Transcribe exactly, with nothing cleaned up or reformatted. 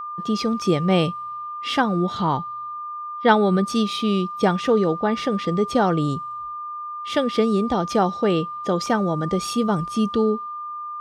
弟兄姐妹，上午好，让我们继续讲授有关圣神的教理。圣神引导教会走向我们的希望基督。